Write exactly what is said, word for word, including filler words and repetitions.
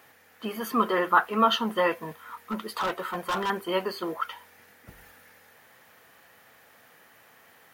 Dieses Modell war immer schon selten und ist heute von Sammlern sehr gesucht.